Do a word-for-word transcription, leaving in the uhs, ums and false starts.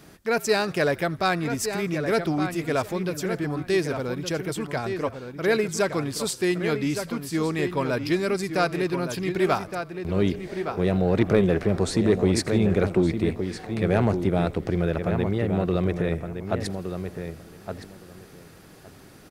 Grazie anche alle campagne di screening gratuiti che la Fondazione Piemontese per la ricerca sul cancro realizza con il sostegno di istituzioni e con la generosità delle donazioni private. Noi vogliamo riprendere il prima possibile quegli screening gratuiti che avevamo attivato prima della pandemia in modo da mettere a disposizione